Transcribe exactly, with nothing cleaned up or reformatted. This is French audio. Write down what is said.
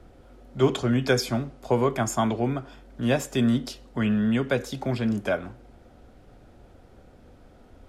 D'autres mutations provoquent un syndrome myasthénique ou une myopathie congénitale.